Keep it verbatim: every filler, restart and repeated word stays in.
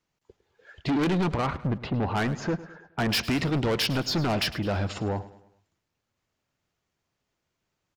Die Uerdiger brachten mit Timo Heinze einen späteren deutschen Nationalspieler hervor.